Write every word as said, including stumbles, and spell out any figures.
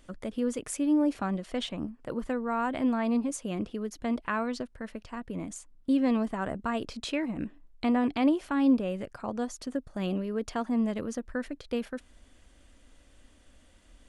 that he was exceedingly fond of fishing, that with a rod and line in his hand he would spend hours of perfect happiness, even without a bite to cheer him. And on any fine day that called us to the plain, we would tell him that it was a perfect day for